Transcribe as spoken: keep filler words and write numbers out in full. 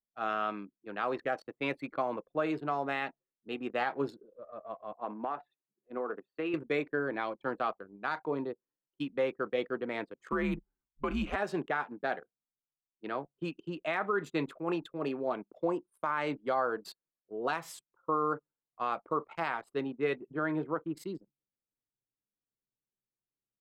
Um, you know, now he's got Stefanski calling the plays and all that. Maybe that was a, a, a must in order to save Baker. And now it turns out they're not going to keep Baker. Baker demands a trade, but he hasn't gotten better. You know, he, he averaged in twenty twenty-one zero point five yards less per uh, per pass than he did during his rookie season.